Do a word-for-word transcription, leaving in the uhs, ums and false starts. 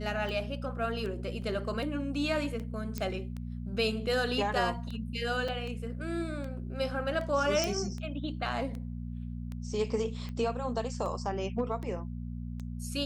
La realidad es que comprar un libro y te, y te lo comes en un día, dices, cónchale, veinte dolitas, claro. quince dólares, dices, mmm, mejor me lo puedo sí, leer sí, sí, en, en digital. Sí, es que sí. Te iba a preguntar eso, o sea, ¿lees muy rápido? Sí,